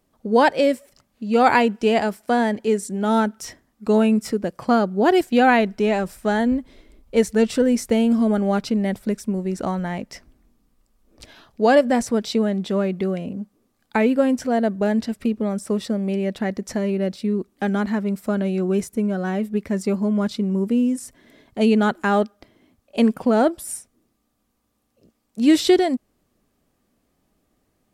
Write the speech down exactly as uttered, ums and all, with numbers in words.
What if your idea of fun is not going to the club? What if your idea of fun is literally staying home and watching Netflix movies all night? What if that's what you enjoy doing? Are you going to let a bunch of people on social media try to tell you that you are not having fun or you're wasting your life because you're home watching movies and you're not out in clubs? You shouldn't.